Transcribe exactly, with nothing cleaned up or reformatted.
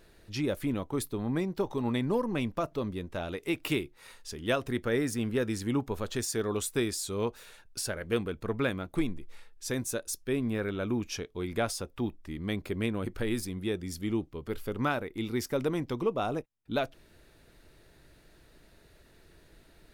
fino a questo momento con un enorme impatto ambientale e che, se gli altri paesi in via di sviluppo facessero lo stesso, sarebbe un bel problema. Quindi, senza spegnere la luce o il gas a tutti, men che meno ai paesi in via di sviluppo, per fermare il riscaldamento globale, la